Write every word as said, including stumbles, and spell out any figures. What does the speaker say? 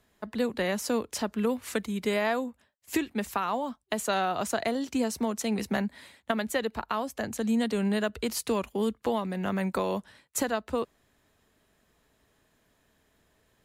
jeg blev, da jeg så Tableau, fordi det er jo fyldt med farver, altså, og så alle de her små ting, hvis man, når man ser det på afstand, så ligner det jo netop et stort rodet bord, men når man går tættere på,